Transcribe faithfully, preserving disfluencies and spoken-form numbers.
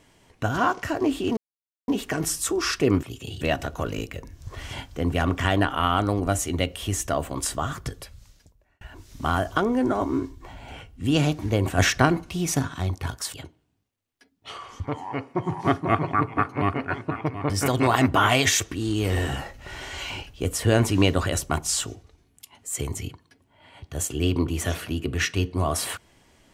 Da kann ich Ihnen nicht ganz zustimmen, werter Kollege. Denn wir haben keine Ahnung, was in der Kiste auf uns wartet. Mal angenommen, wir hätten den Verstand dieser Eintagsfirma. Das ist doch nur ein Beispiel. Jetzt hören Sie mir doch erst mal zu. Sehen Sie, das Leben dieser Fliege besteht nur aus